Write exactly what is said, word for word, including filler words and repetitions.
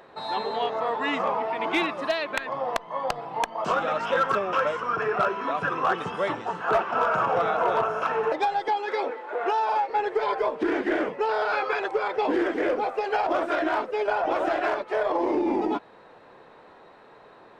Number one for a reason. We finna get it today, baby. Y'all stay tuned, baby. Y'all finna win this greatness. Let go, let go, let go. Blood, man, the ground go. Blood, man, the ground go. What's that now? What's that now? What's that now? What's that now? Kill.